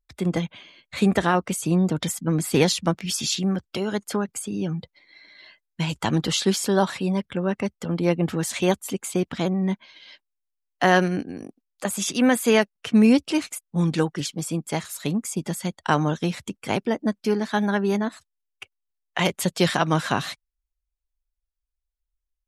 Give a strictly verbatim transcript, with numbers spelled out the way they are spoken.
in den Kinderaugen sind, oder wenn wir das erste Mal bei uns ist immer die Türen zu gewesen, und man hat einmal durch das Schlüsselloch hineingeschaut und irgendwo ein Kerzchen gesehen brennen. Ähm, das ist immer sehr gemütlich. Und logisch, wir sind sechs Kinder gewesen. Das hat auch mal richtig gerebelt, natürlich an einer Weihnacht. Hat es natürlich auch mal Krach.